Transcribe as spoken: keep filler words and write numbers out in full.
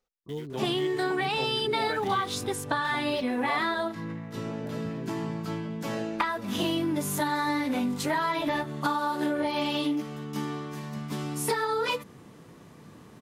Paint the rain and watch the spider out. Out came the sun and dried up all the rain.